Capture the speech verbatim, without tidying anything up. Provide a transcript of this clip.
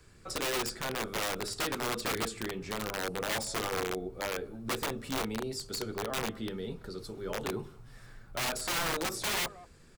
Today is kind of uh, the state of military history in general, but also uh, within P M E, specifically Army P M E, because that's what we all do. Uh, so let's start